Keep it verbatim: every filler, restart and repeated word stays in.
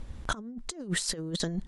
Come do, Susan,